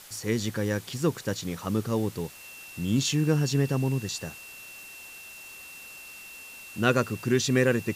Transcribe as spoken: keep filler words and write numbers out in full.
政治家や貴族たちに歯向かおうと民衆が始めたものでした。長く苦しめられて